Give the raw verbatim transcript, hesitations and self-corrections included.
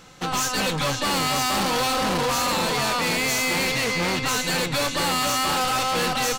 عن القمر والله يمين عن القمر